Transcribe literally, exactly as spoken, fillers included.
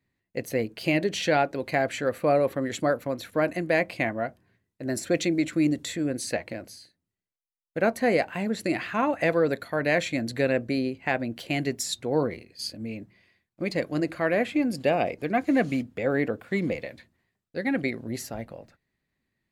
It's a candid shot that will capture a photo from your smartphone's front and back camera, and then switching between the two in seconds. But I'll tell you, I was thinking, how ever are the Kardashians going to be having candid stories? I mean, let me tell you, when the Kardashians die, they're not going to be buried or cremated. They're going to be recycled.